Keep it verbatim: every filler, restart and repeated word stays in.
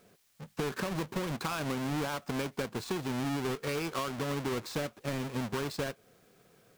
there comes a point in time when you have to make that decision. You either A, are going to accept and embrace that